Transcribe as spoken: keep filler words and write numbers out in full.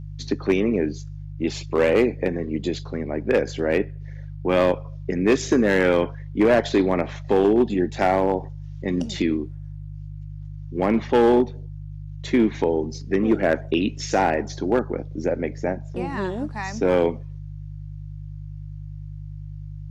to cleaning is you spray and then you just clean like this, right? Well, in this scenario, you actually want to fold your towel into one fold, two folds, then you have eight sides to work with. Does that make sense? Yeah, okay. So